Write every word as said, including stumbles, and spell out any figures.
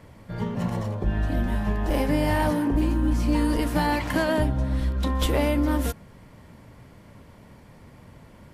You know, baby, I would be with you if I could, to trade my